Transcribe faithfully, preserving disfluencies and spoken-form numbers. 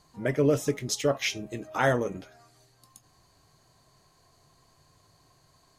Megalithic construction in Ireland.